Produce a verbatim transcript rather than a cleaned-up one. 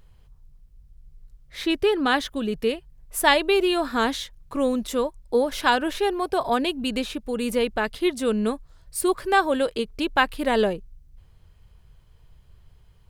শীতের মাসগুলিতে সাইবেরীয় হাঁস, ক্রৌঞ্চ ও সারসের মতো অনেক বিদেশী পরিযায়ী পাখির জন্য সুখনা হল একটি পাখিরালয়।